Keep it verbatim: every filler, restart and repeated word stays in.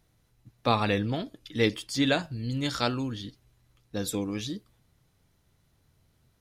Parallèlement, il a étudié la minéralogie, la zoologie,